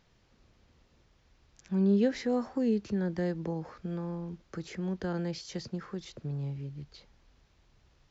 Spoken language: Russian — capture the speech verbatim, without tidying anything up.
у нее все охуительно дай бог но почему то она сейчас не хочет меня видеть